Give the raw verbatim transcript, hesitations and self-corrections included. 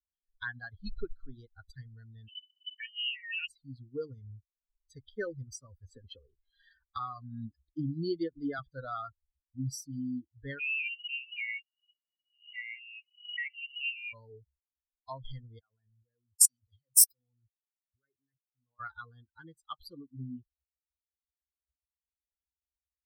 and that he could create a time remnant as he's willing to kill himself, essentially. Um, immediately after that, we see Barry of Henry Allen, where we see the headstone right next to Nora Allen, and it's absolutely